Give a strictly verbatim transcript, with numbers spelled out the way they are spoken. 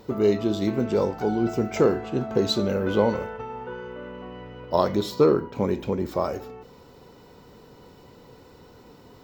of Ages Evangelical Lutheran Church in Payson, Arizona. August third, twenty twenty-five.